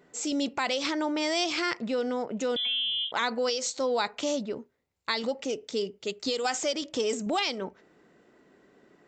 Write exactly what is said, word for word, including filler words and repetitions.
Si mi pareja no me deja, yo no, yo no hago esto o aquello, algo que, que, que quiero hacer y que es bueno.